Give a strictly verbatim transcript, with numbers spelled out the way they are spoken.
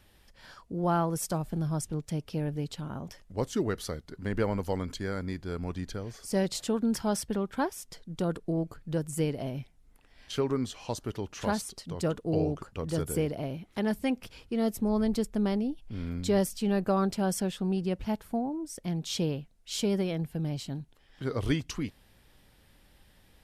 while the staff in the hospital take care of their child. What's your website? Maybe I want to volunteer. I need uh, more details. Search children's hospital trust dot org dot z a. children's hospital trust dot org dot z a. And I think, you know, it's more than just the money. Mm. Just, you know, go onto our social media platforms and share. Share the information. Retweet.